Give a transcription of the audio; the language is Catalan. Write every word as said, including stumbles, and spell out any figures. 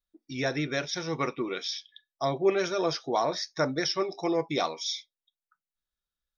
hi ha diverses obertures, algunes de les quals també són conopials.